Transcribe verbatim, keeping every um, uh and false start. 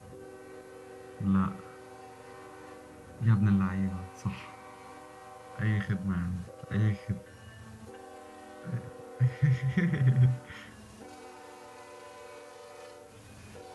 لا يا ابن اللعيبة صح. أي خدمة يا عم، أي خدمة.